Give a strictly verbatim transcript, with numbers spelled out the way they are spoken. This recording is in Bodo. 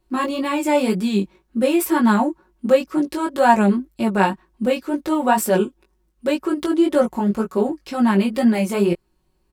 मानिनाय जायो दि बै सानाव वैकुन्ठ द्वारम एबा वैकुन्ठ वासल, वैकुन्ठनि दरखंफोरखौ खेवनानै दोननाय जायो।